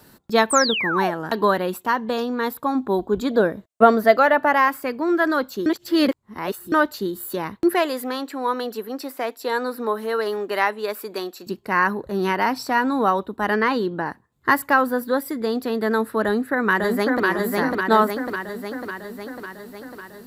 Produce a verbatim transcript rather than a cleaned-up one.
De acordo com ela, agora está bem, mas com um pouco de dor. Vamos agora para a segunda notícia. Notícia. Infelizmente, um homem de vinte e sete anos morreu em um grave acidente de carro em Araxá, no Alto Paranaíba. As causas do acidente ainda não foram informadas à imprensa.